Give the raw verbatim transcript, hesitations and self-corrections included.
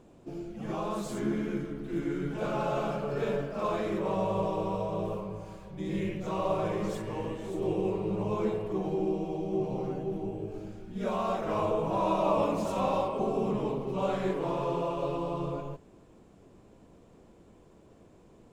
Ja syttytähdet taivaan, niin taistot unhoittuu. Ja rauha on saapunut laivaan.